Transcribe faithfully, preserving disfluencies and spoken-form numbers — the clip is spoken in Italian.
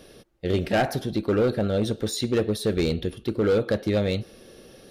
Ringrazio tutti coloro che hanno reso possibile questo evento e tutti coloro che attivamente